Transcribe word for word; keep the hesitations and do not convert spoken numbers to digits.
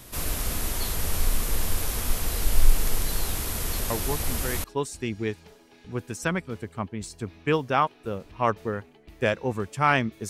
are working very closely with, with the semiconductor companies to build out the hardware that over time is